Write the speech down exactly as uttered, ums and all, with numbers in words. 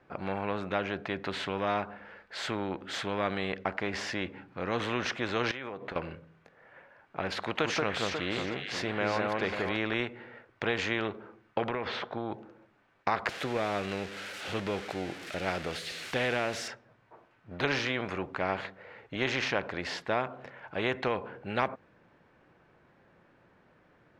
mohlo zdať, že tieto slová sú slovami akejsi rozlúčky so životom. Ale v skutočnosti Simeon v tej chvíli prežil obrovskú, aktuálnu, hlbokú radosť. Teraz držím v rukách Ježiša Krista a je to na